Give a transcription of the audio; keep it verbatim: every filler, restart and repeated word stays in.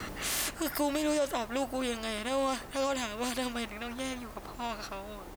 คือกูไม่รู้จะตอบลูกกูยังไงนะวะถ้าเขาถามว่าทำไมถึงต้องแยกอยู่กับพ่อเขา